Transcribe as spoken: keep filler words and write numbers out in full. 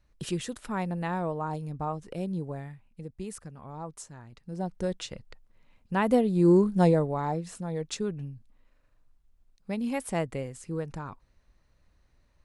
If you should find an arrow lying about anywhere, in the piskun or outside, do not touch it, neither you, nor your wives, nor your children. When he had said this, he went out.